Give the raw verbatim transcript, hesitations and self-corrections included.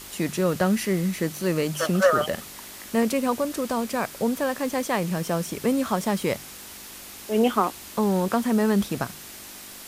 许只有当事人是最为清楚的。那这条关注到这儿，我们再来看一下下一条消息。喂，你好，夏雪。喂，你好。嗯，刚才没问题吧？